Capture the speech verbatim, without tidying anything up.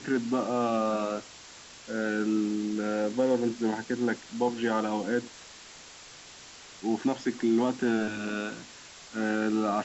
فكرة بقى الفالورنت زي ما حكيت لك بابجي على اوقات، وفي نفس الوقت